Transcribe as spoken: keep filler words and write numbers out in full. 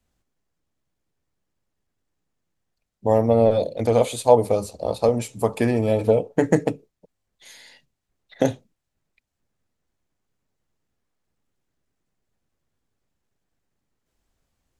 ما ما أنا أنت ما تعرفش أصحابي، فأصحابي مش مفكرين يعني، فاهم.